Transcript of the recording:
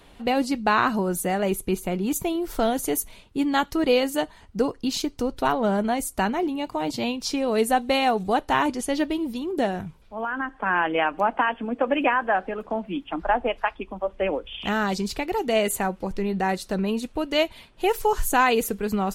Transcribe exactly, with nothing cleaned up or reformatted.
Bel de Barros, ela é especialista em infâncias e natureza do Instituto Alana, está na linha com a gente. Oi, Isabel, boa tarde, seja bem-vinda. Olá, Natália. Boa tarde. Muito obrigada pelo convite. É um prazer estar aqui com você hoje. Ah, a gente que agradece a oportunidade também de poder reforçar isso para os nossos